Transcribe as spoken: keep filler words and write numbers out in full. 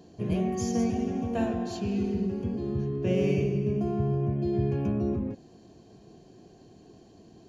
Never say about you, babe.